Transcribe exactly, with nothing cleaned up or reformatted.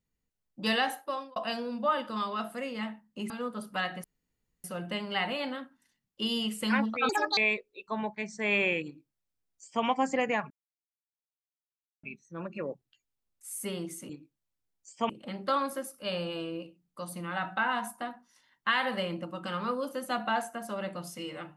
Yo las pongo en un bol con agua fría y minutos para que suelten la arena y se Ah, sí, enjuagan. eh, y como que se son más fáciles de abrir, si no me equivoco. Sí, sí. Son, Entonces, eh, cocino la pasta al dente porque no me gusta esa pasta sobrecocida.